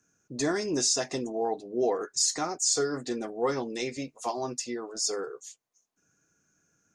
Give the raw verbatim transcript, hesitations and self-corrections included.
During the Second World War, Scott served in the Royal Navy Volunteer Reserve.